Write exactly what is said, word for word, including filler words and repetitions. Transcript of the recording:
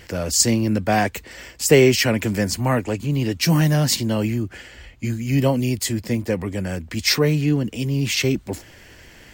uh, sing in the back stage trying to convince Mark, like, you need to join us. You know, you you you don't need to think that we're going to betray you in any shape or